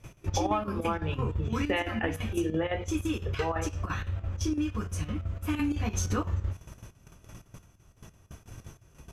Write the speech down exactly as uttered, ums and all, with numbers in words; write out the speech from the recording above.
All morning he sat as he led the boy. 치과, 심리보철, 사랑니 발치도